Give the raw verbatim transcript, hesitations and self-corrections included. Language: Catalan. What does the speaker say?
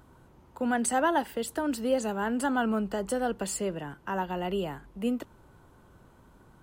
Començava la festa uns dies abans amb el muntatge del pessebre, a la galeria, dintre